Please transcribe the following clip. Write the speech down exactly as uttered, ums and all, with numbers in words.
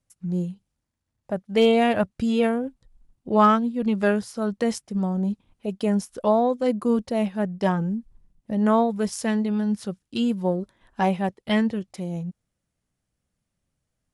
me. But there appeared one universal testimony against all the good I had done and all the sentiments of evil I had entertained.